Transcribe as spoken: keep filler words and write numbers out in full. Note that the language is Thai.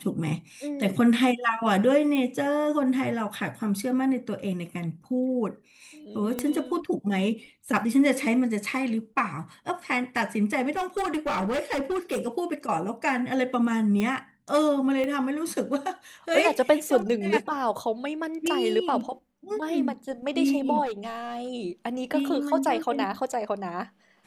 ถูกไหมอืมแต่คนไทยเราอ่ะด้วยเนเจอร์คนไทยเราขาดความเชื่อมั่นในตัวเองในการพูดอืเออฉันจะพูดถูกมไหมศัพท์ที่ฉันจะใช้มันจะใช่หรือเปล่าเออแทนตัดสินใจไม่ต้องพูดดีกว่าเว้ยใครพูดเก่งก็พูดไปก่อนแล้วกันอะไรประมาณเนี้ยเออมันเลยทำให้รู้สึกว่าเฮ้ยเอ้ยอาจจะเป็นส่วนหนึ่งหรือเปล่าเขาไม่มั่นใจนี่หรือเปล่าเพราะอืไม่มมันจะไม่ได้นี่ใช้บ่อยไงอันนี้ก็นี่คือเข้าใจมันก็เป็น เขานะเข้าใจเขานะ